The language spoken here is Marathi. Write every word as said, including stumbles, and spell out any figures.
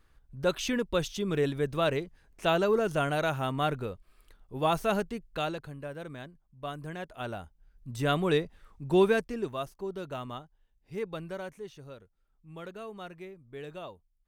दक्षिण पश्चिम रेल्वेद्वारे चालवला जाणारा हा मार्ग वासाहतिक कालखंडादरम्यान बांधण्यात आला, ज्यामुळे गोव्यातील वास्को द गामा हे बंदराचे शहर मडगावमार्गे बेळगाव